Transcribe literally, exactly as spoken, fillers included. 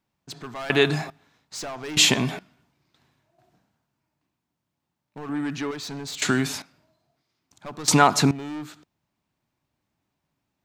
has provided salvation. Lord, we rejoice in this truth. Help us not to move